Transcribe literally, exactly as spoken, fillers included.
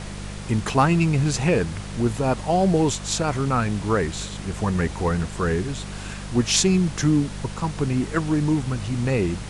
inclining his head with that almost saturnine grace, if one may coin a phrase, which seemed to accompany every movement he made,